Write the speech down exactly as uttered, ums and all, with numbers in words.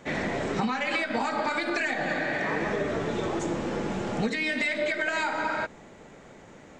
हमारे लिए बहुत पवित्र है। मुझे ये देख के बड़ा